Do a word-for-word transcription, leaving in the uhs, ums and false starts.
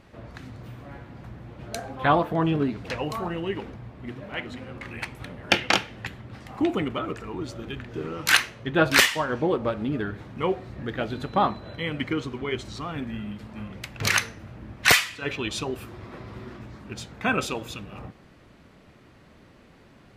California Legal. California Legal. We get the magazine out of the damn thing. There you go. Cool thing about it though is that it uh, it doesn't require a bullet button either. Nope. Because it's a pump. And because of the way it's designed, the, the it's actually self. It's kind of self-semi.